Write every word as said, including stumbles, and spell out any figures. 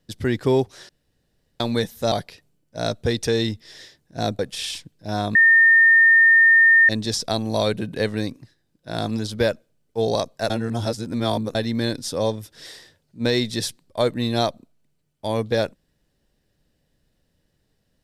is pretty cool. And with uh, like uh, P T, uh, but um, and just unloaded everything. Um, there's about all up at one hundred at the moment, eighty minutes of me just opening up on about